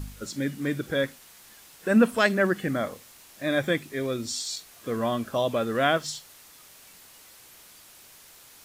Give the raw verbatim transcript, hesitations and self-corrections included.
That's made made the pick. Then the flag never came out. And I think it was the wrong call by the refs.